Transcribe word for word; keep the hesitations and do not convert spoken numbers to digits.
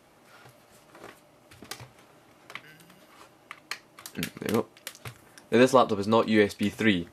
There you go. Now this laptop is not U S B three,